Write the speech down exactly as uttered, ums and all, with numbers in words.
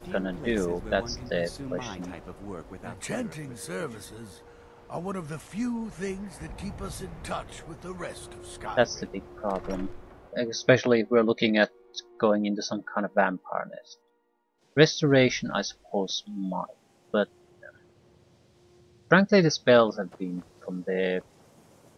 gonna do. That's the question. Type of work Enchanting services are one of the few things that keep us in touch with the rest of Skyrim. That's the big problem, especially if we're looking at going into some kind of vampire nest. Restoration, I suppose, might, but frankly, the spells have been from the